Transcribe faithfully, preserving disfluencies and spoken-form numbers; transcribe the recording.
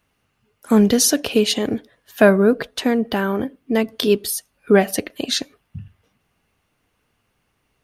On this occasion, Farouk turned down Naguib's resignation.